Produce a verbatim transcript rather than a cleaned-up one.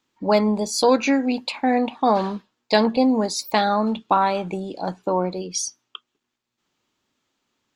When the soldier returned home, Duncan was found by the authorities.